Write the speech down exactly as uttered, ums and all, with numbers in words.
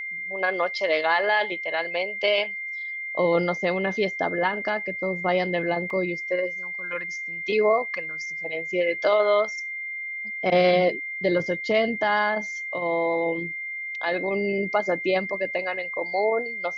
una noche de gala, literalmente, o no sé, una fiesta blanca, que todos vayan de blanco y ustedes de un color distintivo que los diferencie de todos, eh, de los ochentas, o algún pasatiempo que tengan en común, no